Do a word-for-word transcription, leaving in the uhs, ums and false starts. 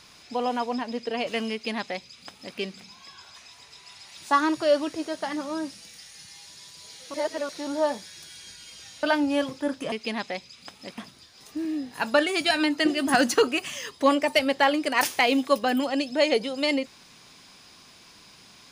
bolon abon hak di terhek dan gikin hape gikin sahan ko egu ठीक ka na oi oke terus chulha pulang nyel utar ki gikin hape अब बली हजू maintain के भावजो के phone कते मेतालिंग कन are time को बनु अनिक भाई हजू में